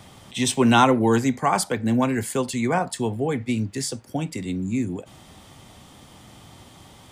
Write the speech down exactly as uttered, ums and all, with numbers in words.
just were not a worthy prospect, and they wanted to filter you out to avoid being disappointed in you.